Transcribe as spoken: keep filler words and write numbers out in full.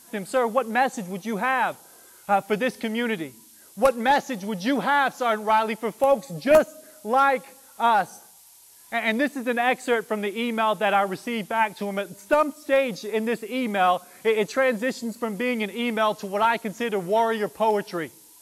him, sir, what message would you have uh, for this community? What message would you have, Sergeant Riley, for folks just like us? And, and this is an excerpt from the email that I received back to him. At some stage in this email, it, it transitions from being an email to what I consider warrior poetry.